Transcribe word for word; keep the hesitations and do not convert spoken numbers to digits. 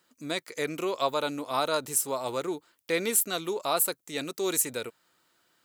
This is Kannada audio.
ಮೆಕ್ ಎನ್ರೋ ಅವರನ್ನು ಆರಾಧಿಸುವ ಅವರು ಟೆನಿಸ್ನಲ್ಲೂ ಆಸಕ್ತಿಯನ್ನು ತೋರಿಸಿದರು.